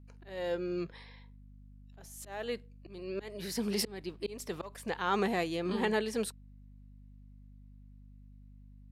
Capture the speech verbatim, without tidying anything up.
Øhm, og særligt min mand, som ligesom er de eneste voksne arme herhjemme, mm. han har ligesom